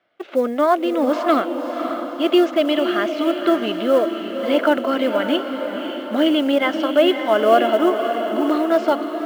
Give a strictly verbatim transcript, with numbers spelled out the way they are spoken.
Phone नदिनुहोस् न। यदि उसले मेरो हाँसउठ्दो भिडियो रेकर्ड गर्यो भने मैले मेरा सबै फलोअरहरू गुमाउन सक्छु।